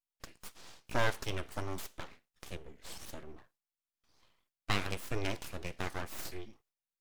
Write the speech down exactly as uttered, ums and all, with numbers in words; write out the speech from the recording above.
Preuve qu'il ne prononce pas, trébuche seulement. Par les fenêtres des parois fuient,